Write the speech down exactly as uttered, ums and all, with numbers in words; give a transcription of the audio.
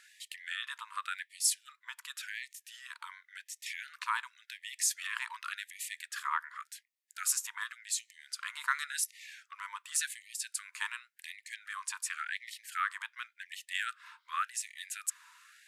mich gemeldet und hat eine Person mitgeteilt, die ähm, mit Tarnkleidung unterwegs wäre und eine Waffe getragen hat. Das ist die Meldung, die so bei uns eingegangen ist. Und wenn wir diese Voraussetzungen kennen, dann können wir uns jetzt Ihrer eigentlichen Frage widmen, nämlich der, war dieser Einsatz